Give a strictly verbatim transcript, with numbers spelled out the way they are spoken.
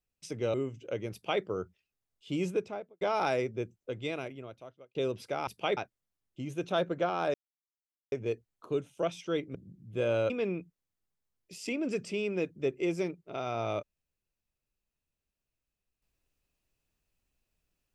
ago moved against Piper. He's the type of guy that, again, I you know I talked about Caleb Scott. Piper, he's the type of guy that could frustrate the Seaman. Seaman's a team that that isn't. Uh,